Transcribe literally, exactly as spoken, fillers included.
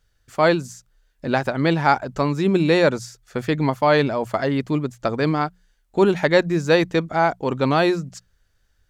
فايلز اللي هتعملها، تنظيم اللايرز في فيجما فايل او في اي تول بتستخدمها، كل الحاجات دي ازاي تبقى organized